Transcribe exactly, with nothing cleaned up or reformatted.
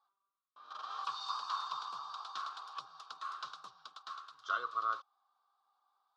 Jayapara